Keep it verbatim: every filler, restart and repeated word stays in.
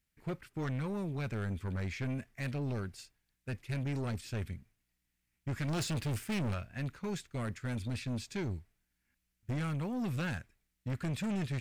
equipped for NOAA weather information and alerts that can be life-saving. You can listen to FEMA and Coast Guard transmissions too. Beyond all of that, you can tune into